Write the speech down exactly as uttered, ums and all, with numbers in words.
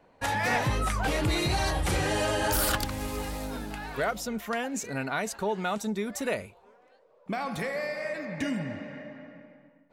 Grab some friends and an ice-cold Mountain Dew today. Mountain Dew.